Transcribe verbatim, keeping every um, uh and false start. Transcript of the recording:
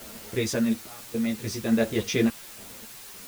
presa nel pub mentre siete andati a cena